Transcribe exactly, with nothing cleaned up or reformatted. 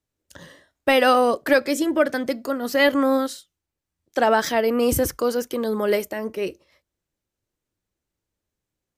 Pero creo que es importante conocernos, trabajar en esas cosas que nos molestan, que